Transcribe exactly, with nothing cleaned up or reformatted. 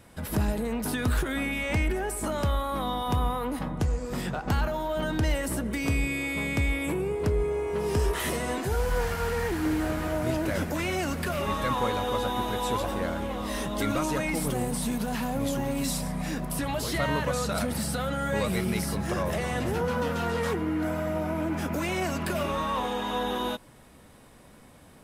I'm fighting to create a song. I don't wanna miss a beat. And on il tempo we'll go. Il tempo è la cosa più preziosa che hai. In base a come lo usi, misuri. Vuoi farlo passare o averne il controllo?